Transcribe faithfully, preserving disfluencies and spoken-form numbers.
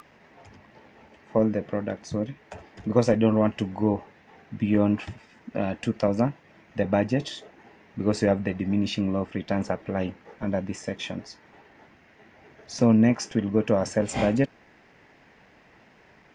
hold the product, sorry, because I don't want to go beyond uh, two thousand, the budget, because we have the diminishing law of returns applying under these sections. So next we'll go to our sales budget.